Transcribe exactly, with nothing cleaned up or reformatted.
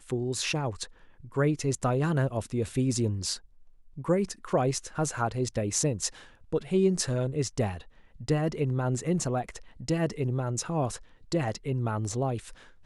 fools shout, "Great is Diana of the Ephesians." Great Christ has had his day since, but he in turn is dead, dead in man's intellect, dead in man's heart, dead in man's life.